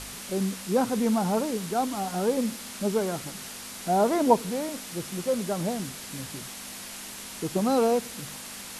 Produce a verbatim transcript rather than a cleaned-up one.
הם יחד עם ההרים, גם ההרים, מה זה יחד? ההרים רוקדים ושמחים גם הם שמחים. זאת אומרת,